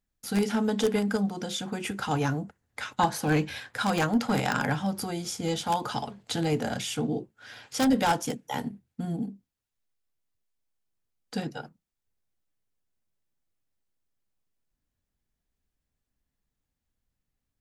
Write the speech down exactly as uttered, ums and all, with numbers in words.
所以他们这边更多的是会去烤羊，烤哦，sorry，烤羊腿啊，然后做一些烧烤之类的食物，相对比较简单。嗯，对的。